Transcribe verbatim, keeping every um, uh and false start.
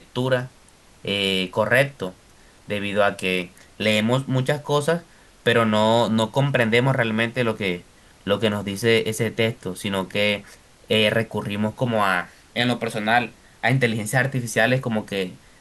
lectura eh, correcto, debido a que leemos muchas cosas, pero no, no comprendemos realmente lo que, lo que nos dice ese texto, sino que eh, recurrimos como a, en lo personal, a inteligencias artificiales como que